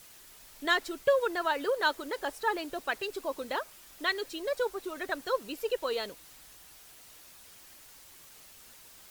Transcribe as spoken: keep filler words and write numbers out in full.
నా చుట్టూ ఉన్నవాళ్లు నాకున్న కష్టాలేంటో పట్టించుకోకుండా నన్ను చిన్నచూపు చూడటంతో విసిగిపోయాను.